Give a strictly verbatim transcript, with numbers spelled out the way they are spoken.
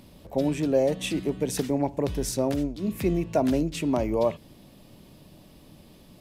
Com o Gillette eu percebi uma proteção infinitamente maior.